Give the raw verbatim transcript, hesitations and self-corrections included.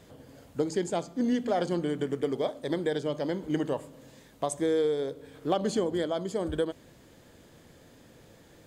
Donc c'est une science unique pour la région de, de, de Louga et même des régions quand même limitrophes. Parce que l'ambition, ou bien la mission de demain